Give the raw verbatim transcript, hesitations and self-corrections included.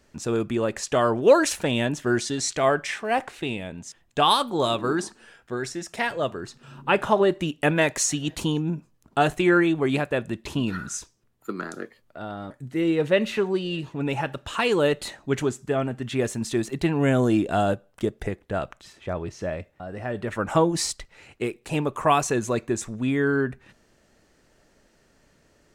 So it would be like Star Wars fans versus Star Trek fans. Dog lovers versus cat lovers. I call it the M X C team uh, theory, where you have to have the teams. Thematic. Uh, they eventually, when they had the pilot, which was done at the G S M Studios, it didn't really uh, get picked up, shall we say. Uh, they had a different host. It came across as like this weird